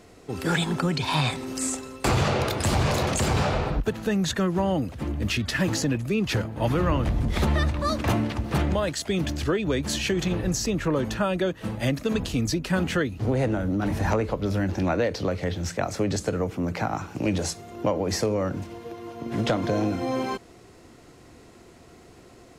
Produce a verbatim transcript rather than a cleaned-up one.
You're in good hands. But things go wrong, and she takes an adventure of her own. Mike spent three weeks shooting in central Otago and the Mackenzie country. We had no money for helicopters or anything like that to location scout, so we just did it all from the car. We just, what we saw, and jumped in.